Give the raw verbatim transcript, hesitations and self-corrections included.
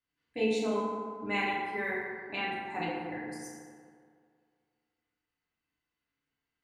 facial, manicure, and pedicures.